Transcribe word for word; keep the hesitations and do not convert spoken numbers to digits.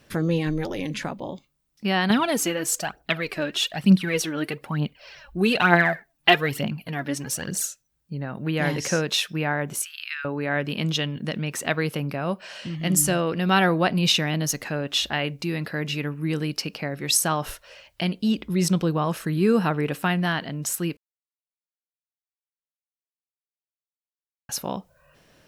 for me, I'm really in trouble. Yeah. And I want to say this to every coach. I think you raise a really good point. We are everything in our businesses. You know, we are yes. the coach, we are the C E O, we are the engine that makes everything go. Mm-hmm. And so no matter what niche you're in as a coach, I do encourage you to really take care of yourself and eat reasonably well for you, however you define that, and sleep.